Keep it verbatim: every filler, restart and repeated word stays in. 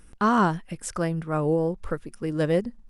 "Ah!" exclaimed Raoul, perfectly livid.